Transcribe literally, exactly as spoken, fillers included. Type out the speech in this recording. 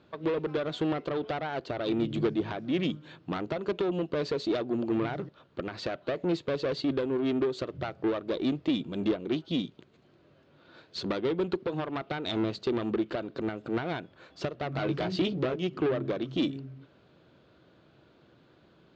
Sepak bola berdarah Sumatera Utara, acara ini juga dihadiri mantan Ketua Umum P S S I Agung Gumelar, penasihat teknis P S S I Danur Windo, serta keluarga inti mendiang Ricky. Sebagai bentuk penghormatan, M S C memberikan kenang-kenangan serta tali kasih bagi keluarga Ricky.